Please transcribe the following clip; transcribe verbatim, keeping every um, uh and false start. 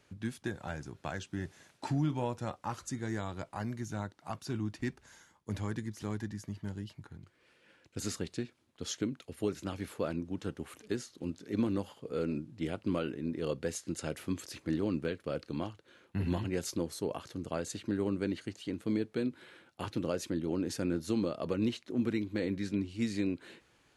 Düfte, also Beispiel Cool Water, achtziger Jahre, angesagt, absolut hip. Und heute gibt's Leute, die es nicht mehr riechen können. Das ist richtig. Das stimmt, obwohl es nach wie vor ein guter Duft ist und immer noch, äh, die hatten mal in ihrer besten Zeit fünfzig Millionen weltweit gemacht und mhm. machen jetzt noch so achtunddreißig Millionen, wenn ich richtig informiert bin. achtunddreißig Millionen ist ja eine Summe, aber nicht unbedingt mehr in diesen hiesigen